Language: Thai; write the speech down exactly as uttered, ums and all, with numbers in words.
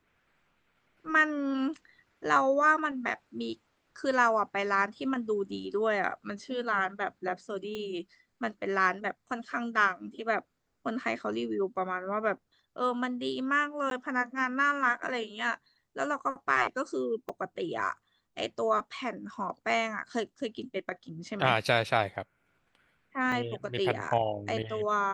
มัน เราว่ามันแบบมี คือเราอะไปร้านที่มันดูดีด้วยอะ มันชื่อร้านแบบ Rhapsody มันเป็นร้านแบบค่อนข้างดังที่แบบคนไทยเขารีวิวประมาณว่าแบบ เออ มันดีมากเลย พนักงานน่ารัก อะไรอย่างเงี้ย แล้วเราก็ไป ก็คือปกติอะไอ้ตัวแผ่นห่อแป้งอะ เคย เคยกินเป็ดปักกิ่งใช่ไหม? อา ใช่ ๆ ครับ ใช่ มี ปกติอะ มีแผ่นห่อ มี ไอ้ตัว